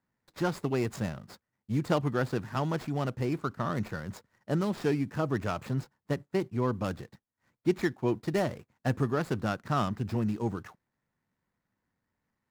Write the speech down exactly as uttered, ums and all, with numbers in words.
Just the way it sounds. You tell Progressive how much you want to pay for car insurance, and they'll show you coverage options that fit your budget. Get your quote today at progressive dot com to join the over